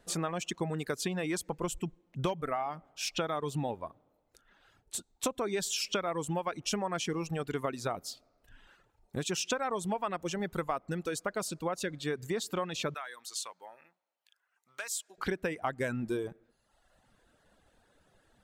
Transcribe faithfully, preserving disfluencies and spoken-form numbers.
Racjonalności komunikacyjnej jest po prostu dobra, szczera rozmowa. Co to jest szczera rozmowa i czym ona się różni od rywalizacji? Wiecie, szczera rozmowa na poziomie prywatnym to jest taka sytuacja, gdzie dwie strony siadają ze sobą bez ukrytej agendy,